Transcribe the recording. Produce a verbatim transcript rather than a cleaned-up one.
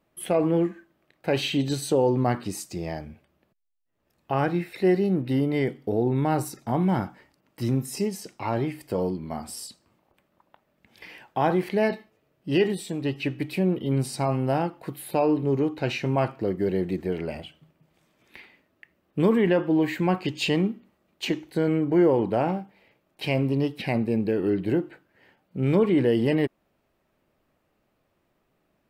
kutsal nur taşıyıcısı olmak isteyen, ariflerin dini olmaz ama dinsiz arif de olmaz. Arifler yeryüzündeki bütün insanlığa kutsal nuru taşımakla görevlidirler. Nur ile buluşmak için çıktığın bu yolda kendini kendinde öldürüp nur ile yeni